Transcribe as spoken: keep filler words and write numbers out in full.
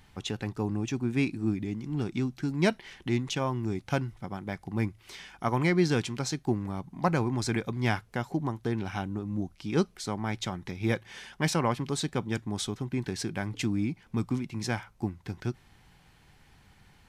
và trở thành cầu nối cho quý vị gửi đến những lời yêu thương nhất đến cho người thân và bạn bè của mình. À, còn ngay bây giờ chúng ta sẽ cùng uh, bắt đầu với một giai điệu âm nhạc, ca khúc mang tên là Hà Nội mùa ký ức do Mai Tròn thể hiện. Ngay sau đó chúng tôi sẽ cập nhật một số thông tin thời sự đáng chú ý. Mời quý vị thính giả cùng thưởng thức.